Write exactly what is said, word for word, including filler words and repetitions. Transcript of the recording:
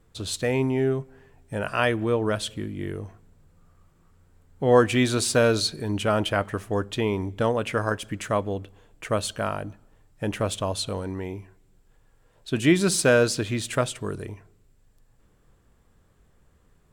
sustain you, and I will rescue you. Or Jesus says in John chapter fourteen, don't let your hearts be troubled, trust God, and trust also in me. So Jesus says that he's trustworthy.